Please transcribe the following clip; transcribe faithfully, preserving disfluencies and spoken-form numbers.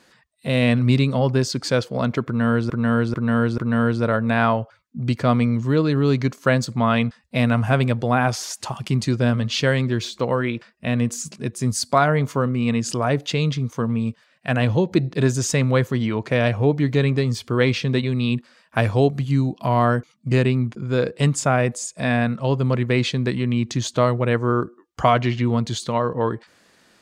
and meeting all these successful entrepreneurs, entrepreneurs, entrepreneurs, entrepreneurs that are now becoming really, really good friends of mine. And I'm having a blast talking to them and sharing their story. And it's it's inspiring for me and it's life-changing for me. And I hope it, it is the same way for you, okay? I hope you're getting the inspiration that you need. I hope you are getting the insights and all the motivation that you need to start whatever project you want to start, or